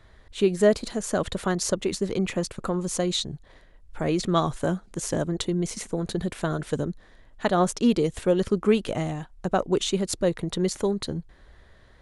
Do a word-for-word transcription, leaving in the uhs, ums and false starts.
She exerted herself to find subjects of interest for conversation, praised Martha, the servant whom Missus Thornton had found for them, had asked Edith for a little Greek air about which she had spoken to Miss Thornton.